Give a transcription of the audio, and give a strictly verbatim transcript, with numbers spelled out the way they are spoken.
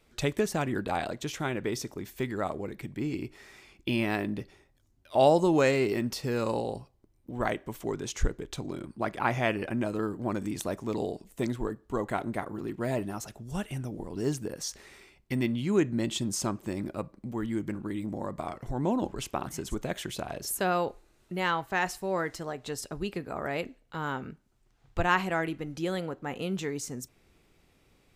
take this out of your diet, like just trying to basically figure out what it could be. And all the way until right before this trip at Tulum, like I had another one of these like little things where it broke out and got really red. And I was like, what in the world is this? And then you had mentioned something uh, where you had been reading more about hormonal responses with exercise. So now fast forward to like just a week ago, right? Um, but I had already been dealing with my injury since